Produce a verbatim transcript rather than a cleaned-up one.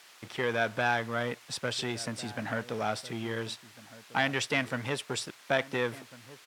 secure that bag, right? Especially since he's been hurt the last two years. I understand from his perspective,